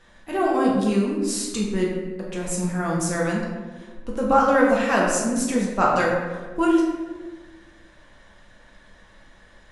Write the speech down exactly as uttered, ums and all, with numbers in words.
I don't want you, stupid, addressing her own servant, but the butler of the house, Mister's butler, would...